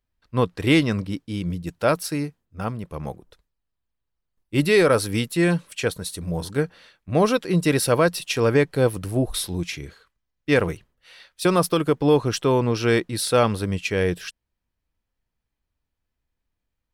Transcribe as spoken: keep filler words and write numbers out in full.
но тренинги и медитации нам не помогут. Идея развития, в частности мозга, может интересовать человека в двух случаях. Первый. Все настолько плохо, что он уже и сам замечает, что